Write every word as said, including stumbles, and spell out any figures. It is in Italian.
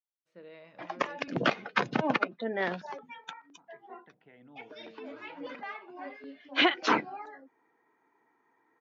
Essere uno dei... Oh my goodness. Che è enorme.